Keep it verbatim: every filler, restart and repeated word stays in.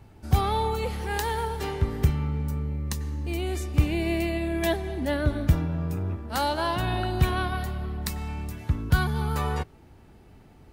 All we have is here and now. All our life.